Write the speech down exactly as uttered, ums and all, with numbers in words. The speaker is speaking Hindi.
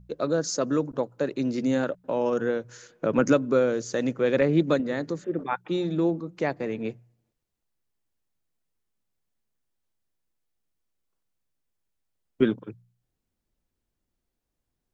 अगर सब लोग डॉक्टर इंजीनियर और अ, मतलब अ, सैनिक वगैरह ही बन जाएं तो फिर बाकी लोग क्या करेंगे? बिल्कुल।